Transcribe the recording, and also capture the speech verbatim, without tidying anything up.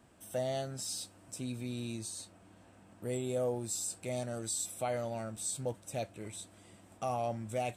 fans, T Vs, radios, scanners, fire alarms, smoke detectors, um, vacuum